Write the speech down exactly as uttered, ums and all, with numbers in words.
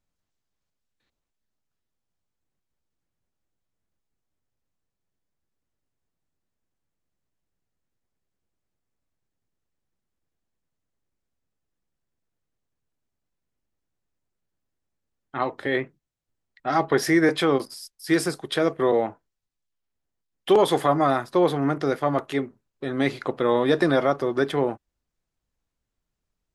Ah, ok. Ah, pues sí, de hecho, sí es escuchado, pero tuvo su fama, tuvo su momento de fama aquí en, en México, pero ya tiene rato. De hecho,